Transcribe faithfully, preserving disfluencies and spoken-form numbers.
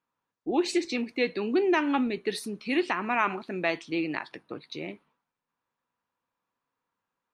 Үйлчлэгч эмэгтэй дөнгөн данган мэдэрсэн тэрл амар амгалан байдлыг нь алдагдуулжээ.